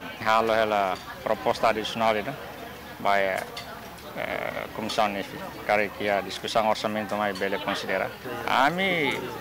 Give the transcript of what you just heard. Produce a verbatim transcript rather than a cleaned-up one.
Halo hela propos tradisional itu, baik komisionis kari kia diskusi orçamento mai bele considera. Ami